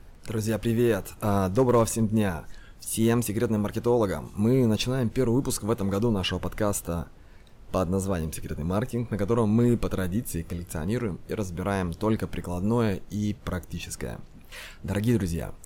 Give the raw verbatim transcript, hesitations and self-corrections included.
Друзья, привет! Доброго всем дня! Всем секретным маркетологам! Мы начинаем первый выпуск в этом году нашего подкаста под названием «Секретный маркетинг», на котором мы по традиции коллекционируем и разбираем только прикладное и практическое. Дорогие друзья,